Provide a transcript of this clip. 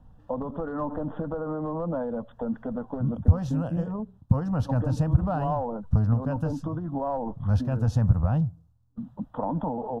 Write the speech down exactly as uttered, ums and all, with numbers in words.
Oh, doutor, eu não canto sempre da mesma maneira, portanto, cada coisa tem pois, sentido. Pois, mas canta sempre bem. Pois não, não canta tudo igual. Mas canta sempre bem? Pronto,